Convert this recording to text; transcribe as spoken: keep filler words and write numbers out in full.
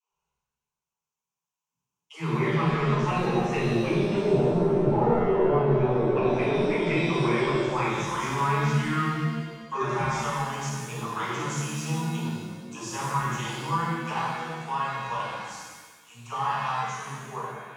旧约上面有三个五线五一中国one thing we take away from twenty twenty-one here for the past several weeks in the regular season in December and January, got to find players. You gotta have a true quarterback.